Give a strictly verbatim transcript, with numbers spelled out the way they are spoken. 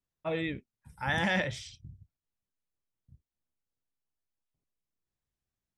طيب. عاش.